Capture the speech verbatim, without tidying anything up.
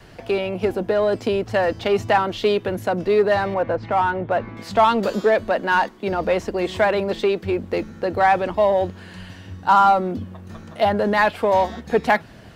His ability to chase down sheep and subdue them with a strong but strong but grip, but not, you know, basically shredding the sheep. He, the, the grab and hold, um, and the natural protect.